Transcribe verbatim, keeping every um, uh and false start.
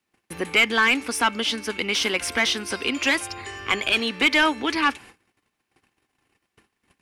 the deadline for submissions of initial expressions of interest, and any bidder would have